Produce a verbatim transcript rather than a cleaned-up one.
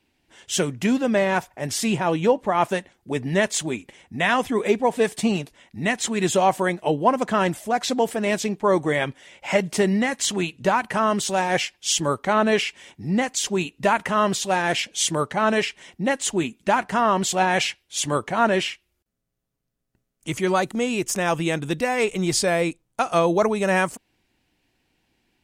So do the math and see how you'll profit with NetSuite. Now through April fifteenth, NetSuite is offering a one-of-a-kind flexible financing program. Head to netsuite.com slash Smerconish, netsuite.com slash Smerconish, netsuite.com slash Smerconish. If you're like me, it's now the end of the day, and you say, uh-oh, what are we going to have for